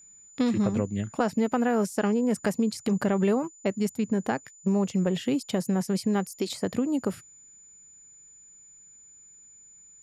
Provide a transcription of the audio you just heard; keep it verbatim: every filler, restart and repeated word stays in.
чуть угу. подробнее. Класс. Мне понравилось сравнение с космическим кораблем. Это действительно так. Мы очень большие. Сейчас у нас восемнадцать тысяч сотрудников.